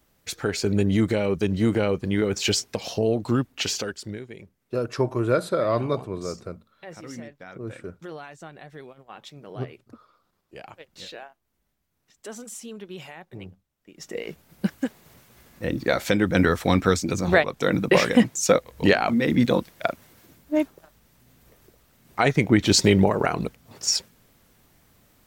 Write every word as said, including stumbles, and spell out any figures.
person, then you go, then you go, then you go. It's just the whole group just starts moving. Ya çok özelse anlatma zaten. As How you said, it relies on everyone watching the light. Yeah. Which yeah. Uh, doesn't seem to be happening these days. And yeah, fender bender if one person doesn't hold right. up their end of the bargain. So yeah, maybe don't do that. Maybe. I think we just need more roundabouts.